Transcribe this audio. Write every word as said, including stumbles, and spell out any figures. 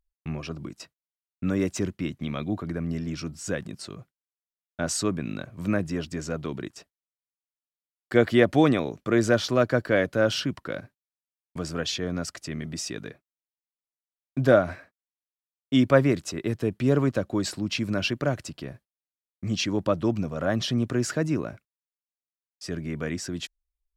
Может быть. Но я терпеть не могу, когда мне лижут задницу. Особенно в надежде задобрить. Как я понял, произошла какая-то ошибка. Возвращаю нас к теме беседы. Да. И поверьте, это первый такой случай в нашей практике. Ничего подобного раньше не происходило. Сергей Борисович